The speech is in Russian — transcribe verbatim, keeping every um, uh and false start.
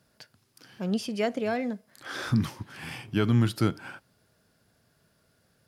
Они сидят реально. Ну, я думаю, что